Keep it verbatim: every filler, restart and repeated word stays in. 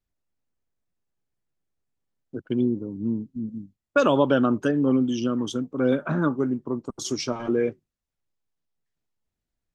È finito. Mm, mm, mm. Però vabbè, mantengono, diciamo, sempre quell'impronta sociale